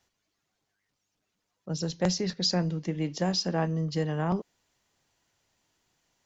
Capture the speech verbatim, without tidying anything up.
Les espècies que s'han d'utilitzar seran en general